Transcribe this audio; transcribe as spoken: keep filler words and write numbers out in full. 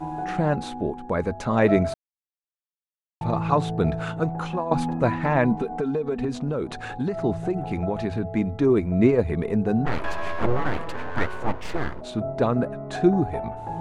transport by the tidings of her husband, and clasped the hand that delivered his note, little thinking what it had been doing near him in the night, and what it by chance had done to him.